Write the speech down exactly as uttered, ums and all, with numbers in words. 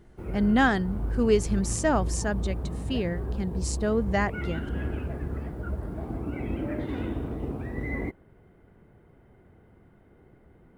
and none who is himself subject to fear can bestow that gift.